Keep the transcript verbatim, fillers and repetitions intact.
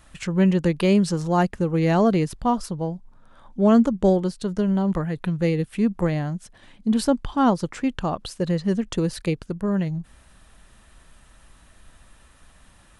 to render their games as like the reality as possible, one of the boldest of their number had conveyed a few brands into some piles of treetops that had hitherto escaped the burning.